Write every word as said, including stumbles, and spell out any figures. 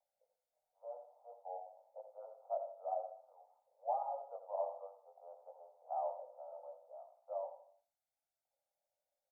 very simple and very cut and dry as to why the frog goes to this and is now eternally down. So